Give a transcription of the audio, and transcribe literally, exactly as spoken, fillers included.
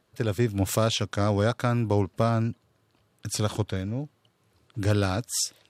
תל אביב, מופע השקה, הוא היה כאן באולפן אצל אחותינו, גלץ,